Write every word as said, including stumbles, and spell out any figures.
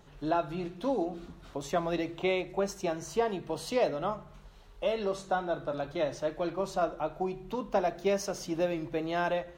La virtù, possiamo dire, che questi anziani possiedono, è lo standard per la Chiesa, è qualcosa a cui tutta la Chiesa si deve impegnare